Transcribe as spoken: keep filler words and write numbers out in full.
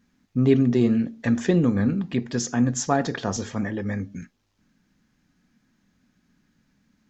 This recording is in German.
Neben den Empfindungen gibt es eine zweite Klasse von Elementen.